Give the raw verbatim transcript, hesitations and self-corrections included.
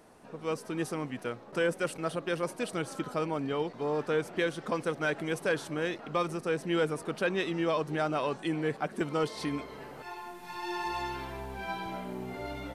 Po prostu niesamowite. To jest też nasza pierwsza styczność z Filharmonią, bo to jest pierwszy koncert, na jakim jesteśmy i bardzo to jest miłe zaskoczenie i miła odmiana od innych aktywności.